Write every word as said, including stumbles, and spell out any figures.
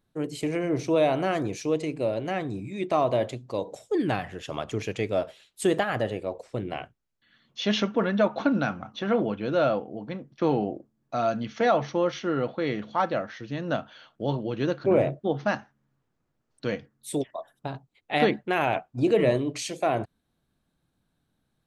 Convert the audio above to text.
就是其实是说呀，那你说这个，那你遇到的这个困难是什么？就是这个最大的这个困难。其实不能叫困难嘛，其实我觉得我跟就呃，你非要说是会花点儿时间的，我我觉得可能是对，做饭，对做饭。哎，对，那一个嗯。人吃饭